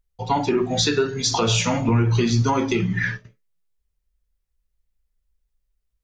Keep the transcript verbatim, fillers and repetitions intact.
importante est le conseil d'administration, dont le président est élu.